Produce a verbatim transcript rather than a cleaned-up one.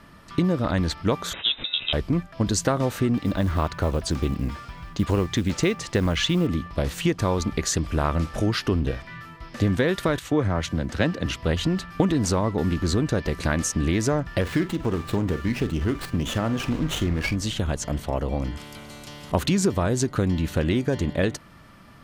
Innere eines Blocks und es daraufhin in ein Hardcover zu binden. Die Produktivität der Maschine liegt bei viertausend Exemplaren pro Stunde. Dem weltweit vorherrschenden Trend entsprechend und in Sorge um die Gesundheit der kleinsten Leser erfüllt die Produktion der Bücher die höchsten mechanischen und chemischen Sicherheitsanforderungen. Auf diese Weise können die Verleger den Eltern